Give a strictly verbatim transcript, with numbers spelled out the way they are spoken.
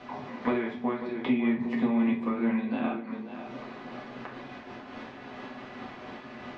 whether it's worth it to you to go any further into that.